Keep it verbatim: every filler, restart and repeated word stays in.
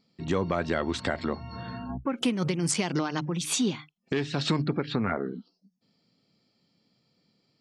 yo vaya a buscarlo. ¿Por qué no denunciarlo a la policía? Es asunto personal.